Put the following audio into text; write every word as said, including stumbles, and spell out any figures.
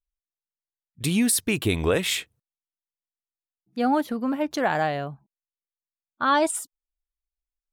Do you speak English? 영어 조금 할 줄 알아요. I